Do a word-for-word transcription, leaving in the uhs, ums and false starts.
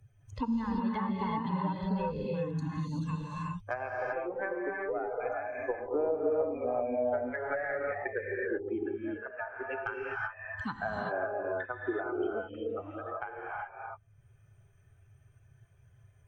ทำงานในด้านการอนุรักษ์ทะเลมากี่ปีแล้วคะอ่าผมอายุห้าสิบกว่าแล้วผมเริ่มเริ่มทำครั้งแรกเนี่ยจะเป็นปีหนึ่งทำงานที่ได้ตังค์ค่ะเอ่อเข้ากีฬาปีหนึ่งปีสองไม่ได้ตังค์